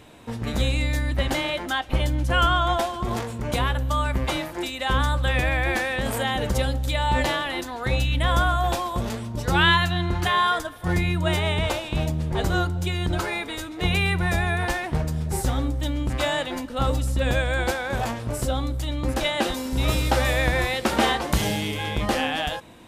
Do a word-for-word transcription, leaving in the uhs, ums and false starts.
The year they made my Pinto, got it for fifty dollars at a junkyard out in Reno. Driving down the freeway, I look in the rearview mirror. Something's getting closer, something's getting nearer. It's that big ass